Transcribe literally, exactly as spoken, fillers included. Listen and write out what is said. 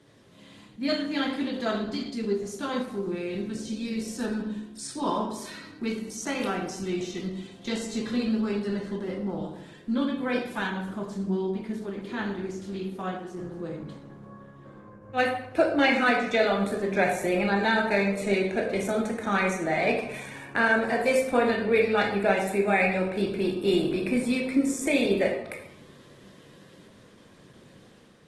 The other thing I could have done and did do with the stifle wound was to use some swabs with saline solution just to clean the wound a little bit more. Not a great fan of cotton wool because what it can do is to leave fibres in the wound. I've put my hydrogel onto the dressing and I'm now going to put this onto Kai's leg. Um, at this point I'd really like you guys to be wearing your P P E because you can see that